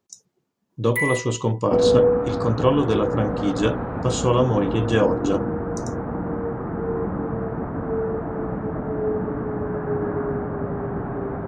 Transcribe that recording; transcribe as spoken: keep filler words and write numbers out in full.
Dopo la sua scomparsa, il controllo della franchigia passò alla moglie Georgia.